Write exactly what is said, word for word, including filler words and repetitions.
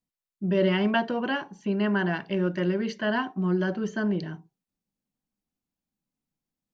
Bere hainbat obra zinemara edo telebistara moldatu izan dira.